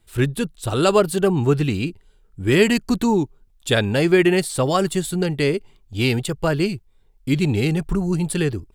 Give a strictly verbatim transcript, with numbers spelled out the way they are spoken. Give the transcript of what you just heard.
Fridge చల్లబరచడం వదిలి, వేడెక్కుతూ చెన్నై వేడినే సవాలు చేస్తుందంటే ఏమి చెప్పాలి! ఇది నేనెప్పుడూ ఊహించలేదు.